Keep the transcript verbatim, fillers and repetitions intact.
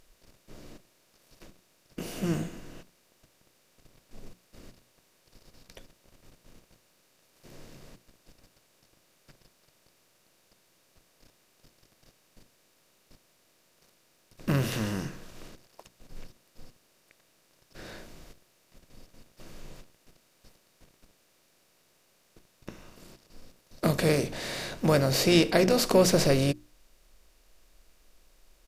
Hmm. Ujú. Ok, bueno, sí, hay dos cosas allí.